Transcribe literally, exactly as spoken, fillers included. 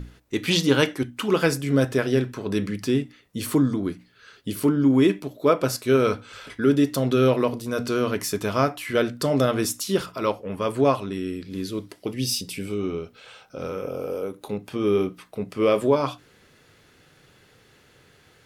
Et puis je dirais que tout le reste du matériel pour débuter, il faut le louer. Il faut le louer, pourquoi ? Parce que le détendeur, l'ordinateur, et cetera, tu as le temps d'investir. Alors, on va voir les, les autres produits, si tu veux, euh, qu'on peut, qu'on peut avoir.